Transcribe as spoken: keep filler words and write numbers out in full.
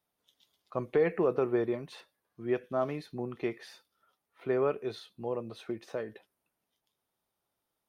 Compared to other variants, Vietnamese mooncakes' flavor is more on the sweet side.